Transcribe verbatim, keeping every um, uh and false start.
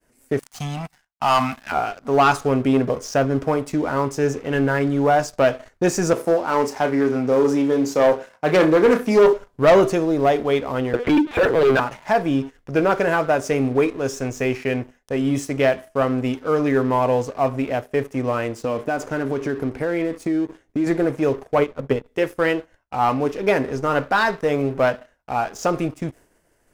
fifteen. Um, uh, the last one being about seven point two ounces in a nine U S, but this is a full ounce heavier than those even. So again, they're going to feel relatively lightweight on your feet, certainly not heavy, but they're not going to have that same weightless sensation that you used to get from the earlier models of the F fifty line. So if that's kind of what you're comparing it to, these are going to feel quite a bit different, um, which again is not a bad thing, but uh, something to